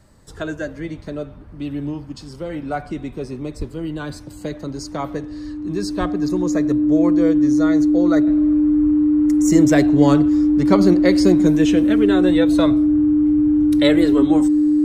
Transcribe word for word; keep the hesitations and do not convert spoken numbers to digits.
This color that really cannot be removed, which is very lucky because it makes a very nice effect on this carpet. In this carpet, it's almost like the border designs all like seems like one. It comes in excellent condition. Every now and then you have some areas where more